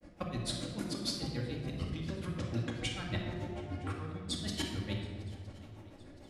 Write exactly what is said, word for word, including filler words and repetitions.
Public school subsidiary